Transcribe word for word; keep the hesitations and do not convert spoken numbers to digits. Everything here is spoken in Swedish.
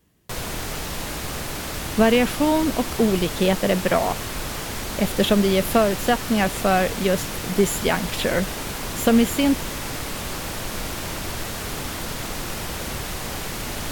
Variation och olikheter är bra eftersom det ger förutsättningar för just disjuncture, som i sin